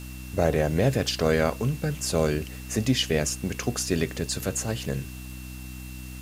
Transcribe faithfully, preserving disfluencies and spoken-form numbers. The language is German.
Bei der Mehrwertsteuer und beim Zoll sind die schwersten Betrugsdelikte zu verzeichnen.